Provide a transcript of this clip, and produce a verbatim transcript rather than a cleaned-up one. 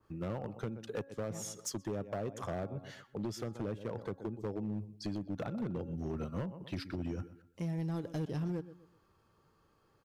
ne, und könnt etwas zu der beitragen. Und das ist dann vielleicht ja auch der Grund, warum sie so gut angenommen wurde, ne, die Studie. Ja, genau. Also da haben wir